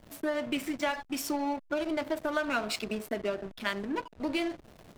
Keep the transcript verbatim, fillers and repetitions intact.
bir sıcak, bir soğuk, böyle bir nefes alamıyormuş gibi hissediyordum kendimi. Bugün